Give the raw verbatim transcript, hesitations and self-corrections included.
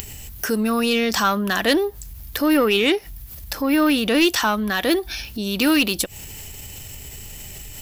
금요일 다음 날은 토요일, 토요일의 다음 날은 일요일이죠.